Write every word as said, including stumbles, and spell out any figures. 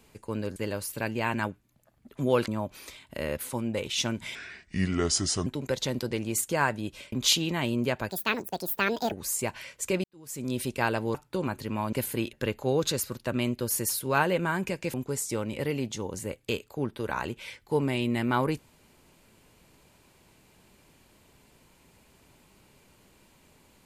secondo dell'australiana World Foundation. Il sessantuno per cento degli schiavi in Cina, India, Pakistan, Uzbekistan e Russia. Schiavitù significa lavoro, matrimonio free precoce, sfruttamento sessuale, ma anche a che con questioni religiose e culturali, come in Mauritania.